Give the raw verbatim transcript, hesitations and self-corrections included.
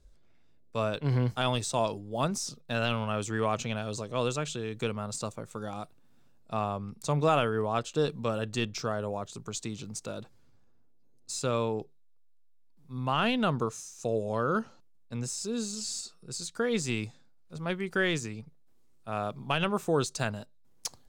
but mm-hmm. I only saw it once, and then when I was rewatching it, I was like, oh, there's actually a good amount of stuff I forgot. Um, so I'm glad I rewatched it, but I did try to watch The Prestige instead. So my number four, and this is this is crazy. This might be crazy. Uh, my number four is Tenet.